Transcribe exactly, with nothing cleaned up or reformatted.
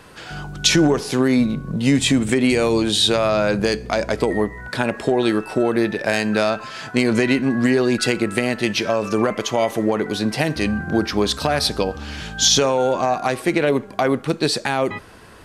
two or three YouTube videos uh, that I, I thought were kind of poorly recorded, and uh, you know, they didn't really take advantage of the repertoire for what it was intended, which was classical. So uh, I figured I would I would put this out